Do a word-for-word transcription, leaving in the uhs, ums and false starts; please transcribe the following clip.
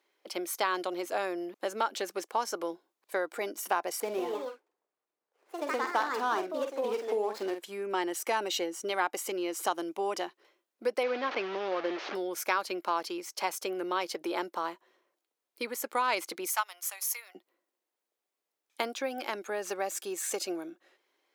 let him stand on his own as much as was possible for a prince of Abyssinia. Since that time, he had fought in a few minor skirmishes near Abyssinia's southern border, but they were nothing more than small scouting parties testing the might of the Empire. He was surprised to be summoned so soon. Entering Emperor Zareski's sitting room,